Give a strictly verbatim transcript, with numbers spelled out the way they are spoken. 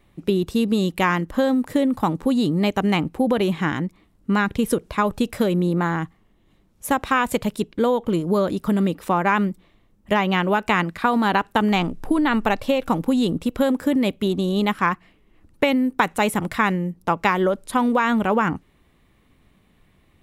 ปีที่มีการเพิ่มขึ้นของผู้หญิงในตำแหน่งผู้บริหารมากที่สุดเท่าที่เคยมีมาสภาเศรษฐกิจโลกหรือ World Economic Forum รายงานว่าการเข้ามารับตำแหน่งผู้นำประเทศของผู้หญิงที่เพิ่มขึ้นในปีนี้นะคะเป็นปัจจัยสำคัญต่อการลดช่องว่างระหว่าง